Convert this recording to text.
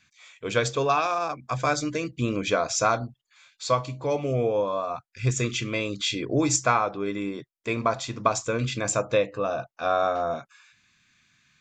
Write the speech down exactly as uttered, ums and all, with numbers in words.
Eu já estou lá há faz um tempinho já, sabe? Só que como ah, recentemente o Estado ele tem batido bastante nessa tecla ah,